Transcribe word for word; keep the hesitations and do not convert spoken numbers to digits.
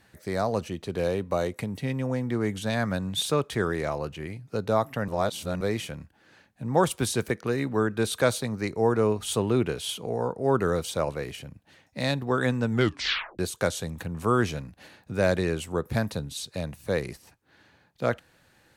theology today by continuing to examine soteriology, the doctrine of salvation. And more specifically, we're discussing the Ordo Salutis, or Order of Salvation. And we're in the mood discussing conversion, that is, repentance and faith. Doctor